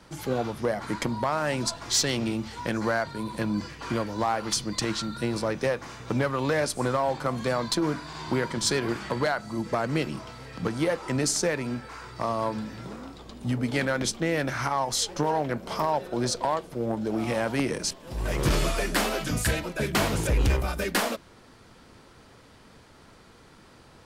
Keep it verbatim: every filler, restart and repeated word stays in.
form of rap. It combines singing and rapping and, you know, the live instrumentation, things like that. But nevertheless, when it all comes down to it, we are considered a rap group by many. But yet, in this setting, um, you begin to understand how strong and powerful this art form that we have is. They do what they wanna do, say what they wanna say, live how they wanna.